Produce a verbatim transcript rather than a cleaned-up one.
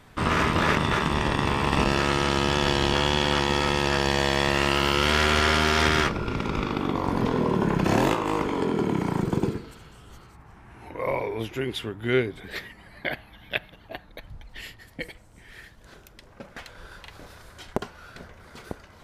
Oh, those drinks were good.